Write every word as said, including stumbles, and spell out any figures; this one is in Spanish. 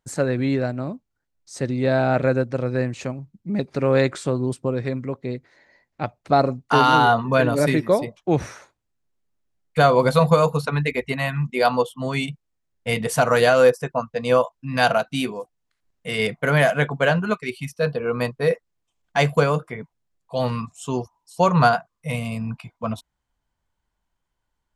de vida, ¿no? Sería Red Dead Redemption, Metro Exodus, por ejemplo, que aparte de, Ah, de lo bueno, sí, sí, sí. gráfico, uff, Claro, porque son juegos justamente que tienen, digamos, muy eh, desarrollado este contenido narrativo. Eh, pero mira, recuperando lo que dijiste anteriormente, hay juegos que con su forma en que, bueno,